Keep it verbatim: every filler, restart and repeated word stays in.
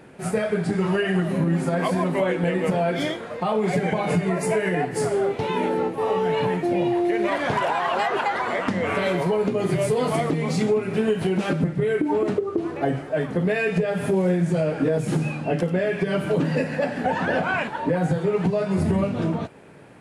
Step into the ring with Bruce. I've seen him fight many times. How was your boxing experience? That was one of the most exhausting things you want to do if you're not prepared for it. I, I commend Jeff for his, uh, yes, I commend Jeff for, yes, a little blood was drawn.